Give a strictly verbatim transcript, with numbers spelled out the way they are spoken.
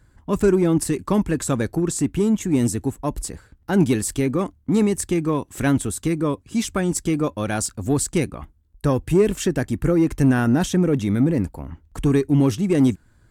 oferujący kompleksowe kursy pięciu języków obcych: angielskiego, niemieckiego, francuskiego, hiszpańskiego oraz włoskiego. To pierwszy taki projekt na naszym rodzimym rynku, który umożliwia nie